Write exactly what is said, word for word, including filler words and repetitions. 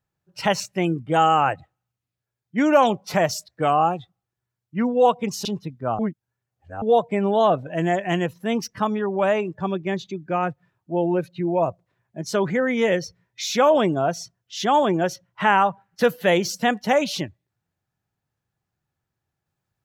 testing God. You don't test God. You walk in submission to God. Walk in love. And, and if things come your way and come against you, God will lift you up. And so here he is showing us, showing us how to face temptation.